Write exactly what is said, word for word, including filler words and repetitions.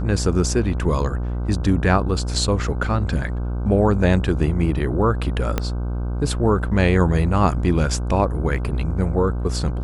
happiness of the city dweller is due doubtless to social contact more than to the immediate work he does. This work may or may not be less thought-awakening than work with simple